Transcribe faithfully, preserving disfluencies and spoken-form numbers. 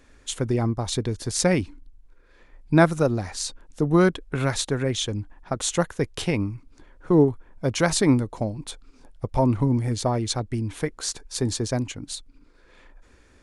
for the ambassador to say. Nevertheless, the word restoration had struck the king, who, addressing the Comte, upon whom his eyes had been fixed since his entrance,